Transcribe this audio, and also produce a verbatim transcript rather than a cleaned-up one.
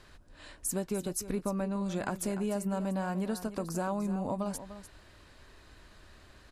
Svätý Otec pripomenul, že acédia znamená nedostatok záujmu o vlast...